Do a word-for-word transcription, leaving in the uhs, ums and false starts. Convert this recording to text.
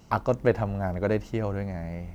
อ่ะก็ไปทำงานก็ได้เที่ยวด้วยไง